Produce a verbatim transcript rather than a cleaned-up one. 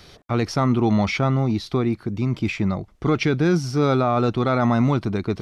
Alexandru Moșanu, istoric din Chișinău. Procedez la alăturarea mai mult decât